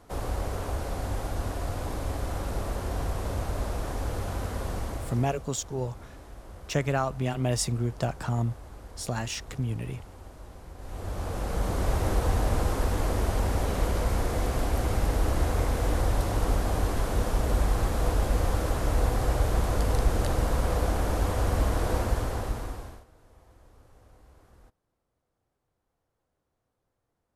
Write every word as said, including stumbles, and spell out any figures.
For medical school, check it out, beyond medicine group dot com slash community.